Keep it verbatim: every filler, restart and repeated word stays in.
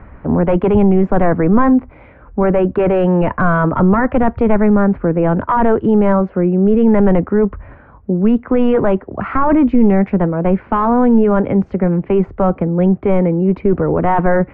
Were they getting a newsletter every month? Were they getting um, a market update every month? Were they on auto emails? Were you meeting them in a group weekly? Like, how did you nurture them? Are they following you on Instagram and Facebook and LinkedIn and YouTube or whatever?